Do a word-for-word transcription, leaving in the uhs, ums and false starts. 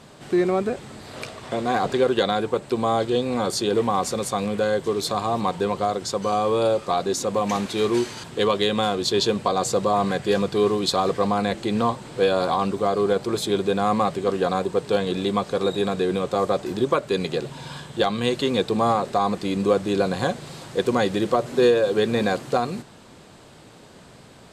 තියෙනවද? නැහැ. අතිගරු ජනාධිපතිතුමාගෙන් සියලුම ආසන සංවිධායකවරු සහ මධ්‍යම කාරක සභාව, ප්‍රාදේශ සභා මන්ත්‍රීවරු, ඒ වගේම විශේෂයෙන් පළාත් සභා මැති ඇමතිවරු විශාල ප්‍රමාණයක් ඉන්නවා. ඔය ආණ්ඩුකාරවරු ඇතුළු සියලු දෙනාම අතිගරු ජනාධිපතිතුමාගෙන් ඉල්ලීමක් කරලා තියෙනවා දෙවෙනි වතාවටත් ඉදිරිපත් වෙන්න කියලා. යම් හේකින් එතුමා තාම තීන්දුවක් දීලා නැහැ. එතුමා ඉදිරිපත් වෙන්නේ නැත්නම්